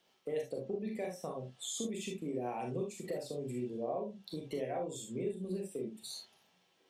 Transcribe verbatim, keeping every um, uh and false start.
Esta publicação substituirá a notificação individual e terá os mesmos efeitos.